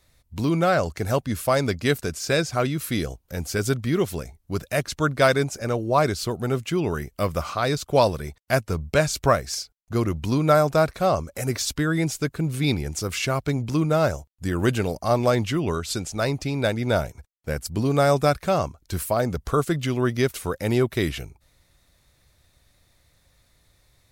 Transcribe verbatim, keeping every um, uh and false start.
Blue Nile can help you find the gift that says how you feel and says it beautifully, with expert guidance and a wide assortment of jewelry of the highest quality at the best price. Go to Blue Nile dot com and experience the convenience of shopping Blue Nile, the original online jeweler since nineteen ninety-nine. That's Blue Nile dot com to find the perfect jewelry gift for any occasion.